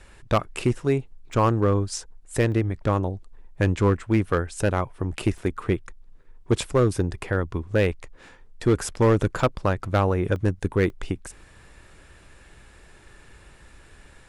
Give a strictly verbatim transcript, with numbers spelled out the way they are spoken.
Doc Keithley, John Rose, Sandy McDonald, and George Weaver set out from Keithley Creek, which flows into Caribou Lake, to explore the cup-like valley amid the Great Peaks.